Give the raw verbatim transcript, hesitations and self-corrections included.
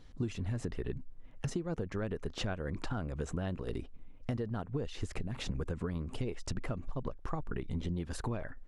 Lucian hesitated, as he rather dreaded the chattering tongue of his landlady, and did not wish his connection with the Vrain case to become public property in Geneva Square.